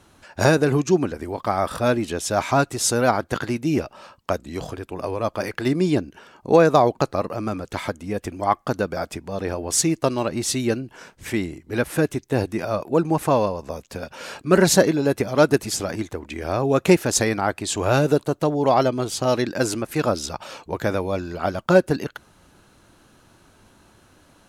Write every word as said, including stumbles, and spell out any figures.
هذا الهجوم الذي وقع خارج ساحات الصراع التقليدية قد يخلط الأوراق إقليميا ويضع قطر أمام تحديات معقدة باعتبارها وسيطا رئيسيا في ملفات التهدئة والمفاوضات. ما الرسائل التي أرادت إسرائيل توجيهها وكيف سينعكس هذا التطور على مسار الأزمة في غزة وكذا والعلاقات الإقليمية